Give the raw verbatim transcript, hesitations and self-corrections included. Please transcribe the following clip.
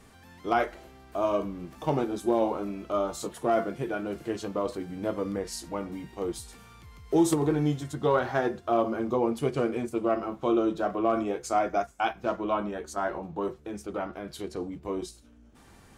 like, um, comment as well, and uh, subscribe and hit that notification bell so you never miss when we post. Also, we're going to need you to go ahead um, and go on Twitter and Instagram and follow Jabulani X I. That's at Jabulani X I on both Instagram and Twitter. We post